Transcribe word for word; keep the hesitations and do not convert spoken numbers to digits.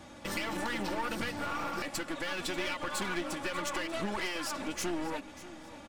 Every word of it, I took advantage of the opportunity to demonstrate who is the true world.